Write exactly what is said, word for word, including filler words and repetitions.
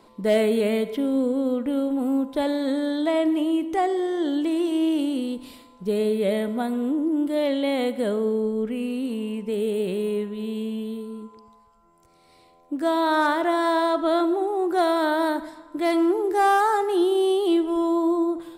దయచూడుము చల్లని తల్లి జయమంగళ గౌరీదేవి. గారాభముగా గంగా నీవు